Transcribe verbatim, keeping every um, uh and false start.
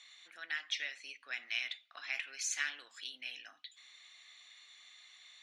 Fo'n adref ddydd Gwener oherwydd salwch un aelod.